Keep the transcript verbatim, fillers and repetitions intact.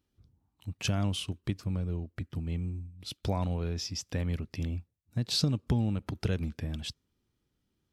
Отчаяно се опитваме да го опитомим с планове, системи, рутини. Не, че са напълно непотребни тези неща.